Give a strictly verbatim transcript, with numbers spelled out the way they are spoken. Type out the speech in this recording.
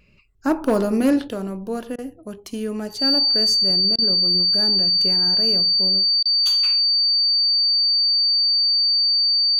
Apollo Milton Obote otiyo macalo president me lobo Uganda tyene aryo kulu